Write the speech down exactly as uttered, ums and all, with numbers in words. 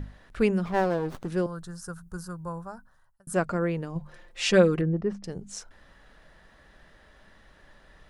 Between the hollows, the villages of Bezubova and Zakharino showed in the distance.